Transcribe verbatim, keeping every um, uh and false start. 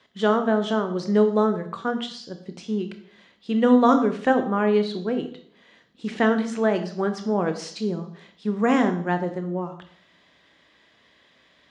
Jean Valjean was no longer conscious of fatigue. He no longer felt Marius' weight. He found his legs once more of steel. He ran rather than walked.